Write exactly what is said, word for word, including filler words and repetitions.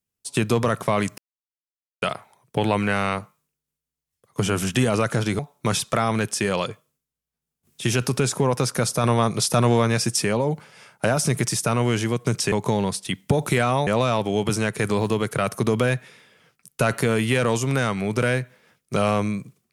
je dobrá kvalita. Podľa mňa akože vždy a za každých máš správne ciele. Čiže toto je skôr otázka stanova- stanovovania si cieľov. A jasne, keď si stanovuje životné cieľe okolnosti, pokiaľ, alebo vôbec nejaké dlhodobé, krátkodobé, tak je rozumné a múdre um,